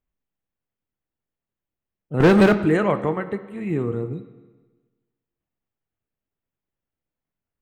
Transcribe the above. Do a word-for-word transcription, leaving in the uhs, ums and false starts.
अरे मेरा player automatic क्यों ये हो रहा है अभी?